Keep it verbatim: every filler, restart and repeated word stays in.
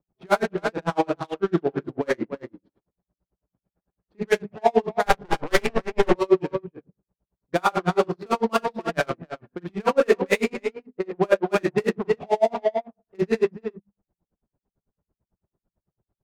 judgment and how unspiritual his ways. See, Paul was back to a great theologian. God revealed so much to him. But you know what it made? It, what, what it did for Paul? It did, it did.